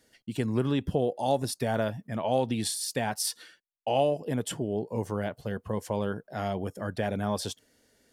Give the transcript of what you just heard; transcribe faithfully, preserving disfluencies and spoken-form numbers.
You can literally pull all this data and all these stats all in a tool over at Player Profiler uh, with our data analysis.